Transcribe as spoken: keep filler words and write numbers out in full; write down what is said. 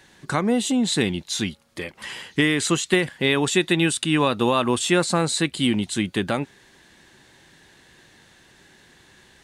加盟申請について、えー、そして、えー、教えてニュースキーワードはロシア産石油について段